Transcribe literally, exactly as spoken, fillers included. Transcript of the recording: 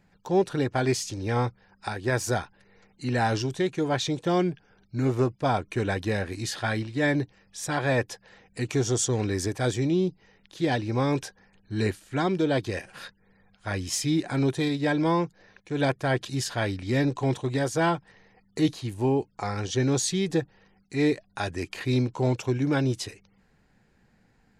contre les Palestiniens à Gaza. Il a ajouté que Washington ne veut pas que la guerre israélienne s'arrête et que ce sont les États-Unis qui alimentent les flammes de la guerre. Raïssi a noté également que l'attaque israélienne contre Gaza équivaut à un génocide et à des crimes contre l'humanité.